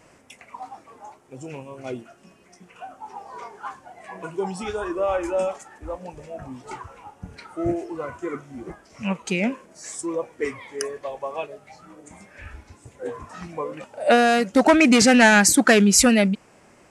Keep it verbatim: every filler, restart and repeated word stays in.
nazonganga ngai en tout cas musique eza eza eza eza monde mo boye po oza cœur dur. Ok. So la pente Barbara na euh tokomi déjà na suka émission na